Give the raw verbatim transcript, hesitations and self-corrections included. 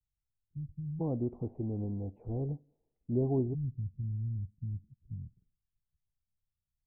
Contrairement à d'autres phénomènes naturels, l'érosion est un phénomène à cinétique unique.